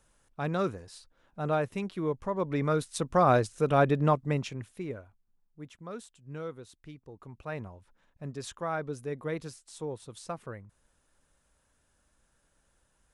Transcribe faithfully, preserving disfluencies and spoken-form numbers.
I know this, and I think you were probably most surprised that I did not mention fear, which most nervous people complain of and describe as their greatest source of suffering.